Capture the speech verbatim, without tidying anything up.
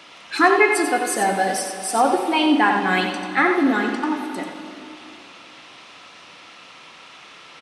Hundreds of observers saw the flame that night and the night after.